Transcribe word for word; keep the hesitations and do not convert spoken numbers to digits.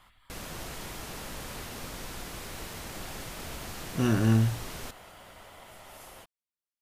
Mm-mm.